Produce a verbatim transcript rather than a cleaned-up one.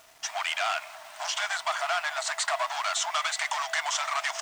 Morirán. Ustedes bajarán en las excavadoras una vez que coloquemos el radio.